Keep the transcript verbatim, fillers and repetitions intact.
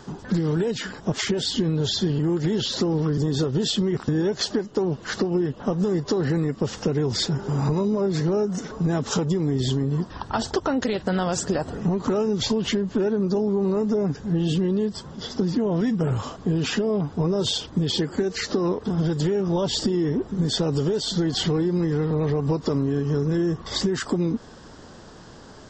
привлечь общественность, юристов, независимых экспертов, чтобы одно и то же не повторился. На мой взгляд, необходимо изменить. А что конкретно, на ваш взгляд? Ну, в крайнем случае, первым долгом надо изменить статью о выборах. И еще у нас не секрет, что две власти не соответствуют своим работам. И слишком